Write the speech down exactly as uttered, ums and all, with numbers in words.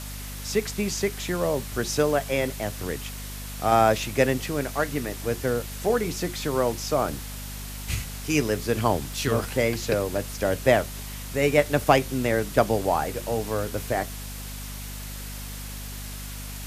sixty-six-year-old Priscilla Ann Etheridge. Uh, she got into an argument with her forty-six-year-old son. He lives at home. Sure. Okay, so let's start there. They get in a fight in their double wide over the fact